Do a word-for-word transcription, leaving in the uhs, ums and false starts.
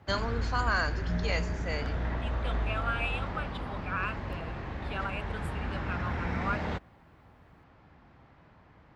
Não ouvi falar. Do que que é essa série? Então, ela é uma advogada que ela é transferida para Nova York.